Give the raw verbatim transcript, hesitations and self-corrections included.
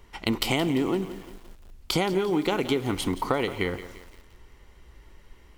And Cam Newton, Cam Newton, we got to give him some credit here.